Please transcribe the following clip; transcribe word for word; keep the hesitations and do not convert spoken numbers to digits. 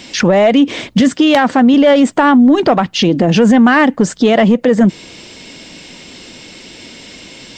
Chueri diz que a família está muito abatida. José Marcos, que era representante